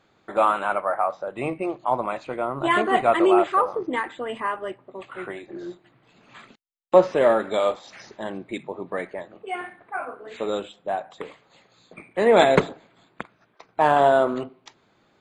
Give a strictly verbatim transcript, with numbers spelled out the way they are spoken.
gone out of our house, though. Do you think all the mice are gone? Yeah, I think but, we got I the mean, last houses one. naturally have, like, little creeks. And... Plus, there are ghosts and people who break in. Yeah, probably. So there's that, too. Anyways, um,